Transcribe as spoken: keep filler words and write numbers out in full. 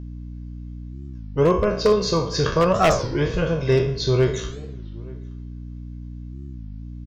Robinson zog sich dann aus dem öffentlichen Leben zurück.